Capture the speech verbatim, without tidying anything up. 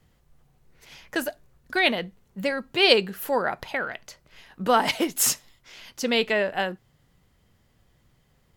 Because, granted, they're big for a parrot, but to make a, a